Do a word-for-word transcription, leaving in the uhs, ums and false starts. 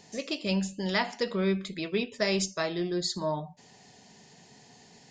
Mickey Kingston left the group to be replaced by Lulu Small.